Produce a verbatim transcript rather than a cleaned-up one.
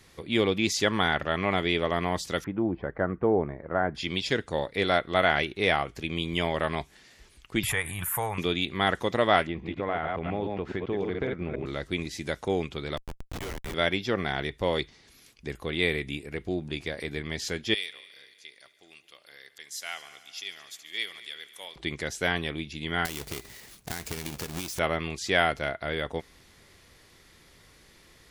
Io lo dissi a Marra, non aveva la nostra fiducia, Cantone, Raggi mi cercò e la, la RAI e altri mi ignorano. Qui c'è il fondo di Marco Travagli intitolato Molto fetore per nulla, quindi si dà conto della posizione dei vari giornali e poi del Corriere di Repubblica e del Messaggero, eh, che appunto eh, pensavano, dicevano, scrivevano di aver colto in castagna Luigi Di Maio, che anche nell'intervista all'Annunziata aveva